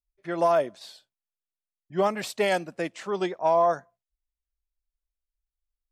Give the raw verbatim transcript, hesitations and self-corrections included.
your lives, you understand that they truly are